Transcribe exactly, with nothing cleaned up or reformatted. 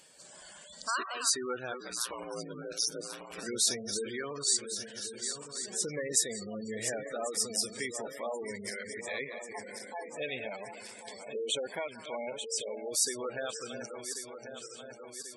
See what happens when we're in the midst of producing videos. It's amazing when you have thousands of people following you every day. Anyhow, there's our cotton plant, so we'll see what happens.